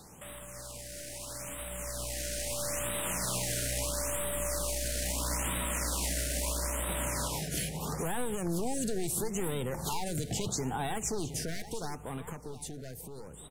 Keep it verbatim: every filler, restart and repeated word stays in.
Rather than move the refrigerator out of the kitchen, I actually trapped it up on a couple of two by fours.